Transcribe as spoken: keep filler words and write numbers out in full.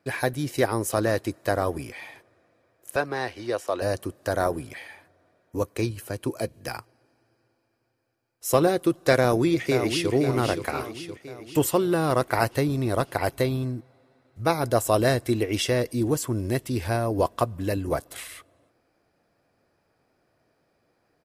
الحديث عن صلاة التراويح. فما هي صلاة التراويح وكيف تؤدى؟ صلاة التراويح عشرون ركعة، تصلى ركعتين ركعتين بعد صلاة العشاء وسنتها وقبل الوتر.